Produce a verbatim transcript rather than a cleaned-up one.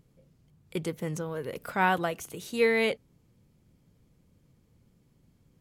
It depends on whether the crowd likes to hear it.